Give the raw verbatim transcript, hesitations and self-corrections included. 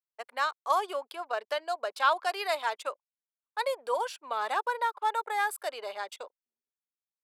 બાળકના અયોગ્ય વર્તનનો બચાવ કરી રહ્યા છો અને દોષ મારા પર નાખવાનો પ્રયાસ કરી રહ્યા છો.